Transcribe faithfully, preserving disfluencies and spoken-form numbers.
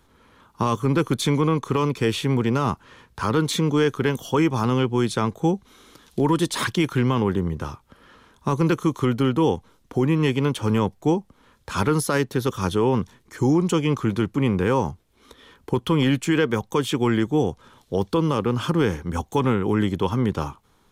아, 근데 그 친구는 그런 게시물이나 다른 친구의 글엔 거의 반응을 보이지 않고 오로지 자기 글만 올립니다. 아, 근데 그 글들도 본인 얘기는 전혀 없고 다른 사이트에서 가져온 교훈적인 글들 뿐인데요. 보통 일주일에 몇 건씩 올리고 어떤 날은 하루에 몇 건을 올리기도 합니다.